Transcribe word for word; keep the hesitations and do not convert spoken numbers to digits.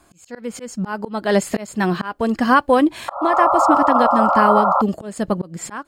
services bago mag alas tres ng hapon kahapon matapos makatanggap ng tawag tungkol sa pagbagsak